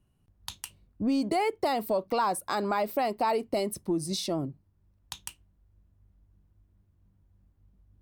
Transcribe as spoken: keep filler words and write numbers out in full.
we dey ten for class and my friend carry ten th position.